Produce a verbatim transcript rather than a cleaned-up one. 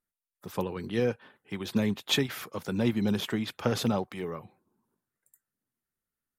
The following year, he was named Chief of the Navy Ministry's Personnel Bureau.